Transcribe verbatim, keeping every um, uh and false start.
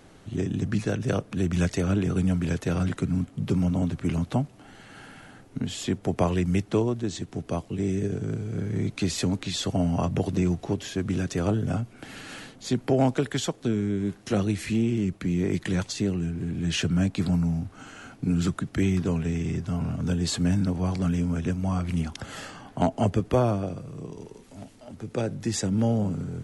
Les, les, bilatéral, les bilatérales, les réunions bilatérales que nous demandons depuis longtemps, c'est pour parler méthode, c'est pour parler euh, questions qui seront abordées au cours de ce bilatéral-là. C'est pour en quelque sorte euh, clarifier et puis éclaircir le, les chemins qui vont nous, nous occuper dans les, dans, dans les semaines, voire dans les, les mois à venir. On ne peut pas, on peut pas décemment... Euh,